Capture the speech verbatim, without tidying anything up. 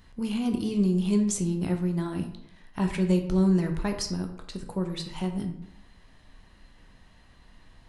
We had evening hymn singing every night, after they'd blown their pipe smoke to the quarters of heaven.